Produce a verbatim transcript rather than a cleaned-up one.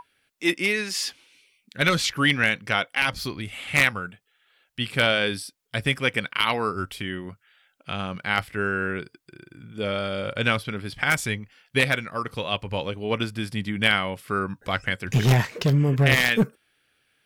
it is. I know Screen Rant got absolutely hammered because I think like an hour or two um, after the announcement of his passing, they had an article up about like, well, what does Disney do now for Black Panther two? Yeah, give him a break. And